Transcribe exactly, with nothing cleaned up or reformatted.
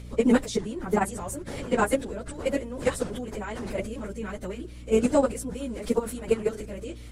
ابن مكة الشربين عبد العزيز عاصم اللي بعزمته وارادته قدر انه يحصل بطوله العالم للكاراتيه مرتين على التوالي، بيتوج اسمه بين الكبار في مجال رياضه الكاراتيه.